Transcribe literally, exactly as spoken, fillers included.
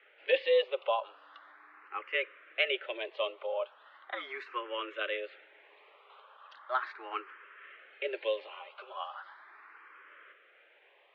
This is the bottom. I'll take any comments on board. Any useful ones, that is. Last one. In the bullseye. Come on.